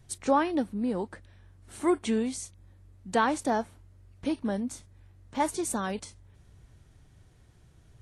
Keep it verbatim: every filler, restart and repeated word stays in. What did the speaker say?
strain of milk, fruit juice, dyestuff, pigment, pesticide.